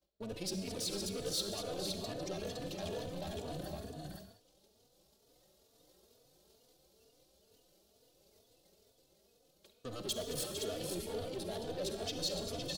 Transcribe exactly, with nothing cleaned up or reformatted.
When the piece of meat was seasoned with the squad, I was content to drop it and casual and casual and casual. From my perspective, Australia thirty-four is back to the desert watching myself.